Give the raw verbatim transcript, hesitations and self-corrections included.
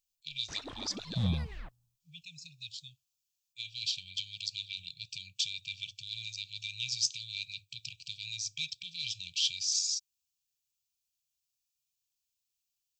Ryzyko rozmawiania. Witam serdecznie. Właśnie będziemy rozmawiali o tym, czy te wirtualne zawody nie zostały jednak potraktowane zbyt poważnie przez